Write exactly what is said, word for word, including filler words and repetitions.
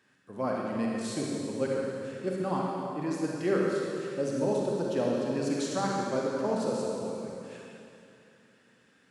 provided you make a soup of the liquor. If not, it is the dearest, as most of the gelatin is extracted by the process of boiling.